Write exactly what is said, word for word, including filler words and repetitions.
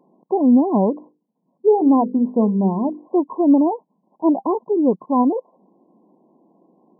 Going out? You'll not be so mad, so criminal, and after your promise?